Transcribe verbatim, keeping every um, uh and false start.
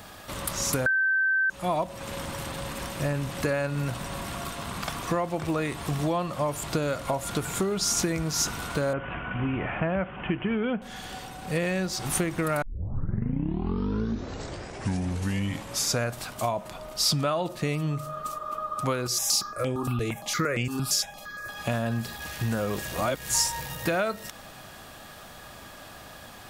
set up, and then probably one of the of the first things that we have to do is figure out, do we set up smelting with only trains and no pipes? That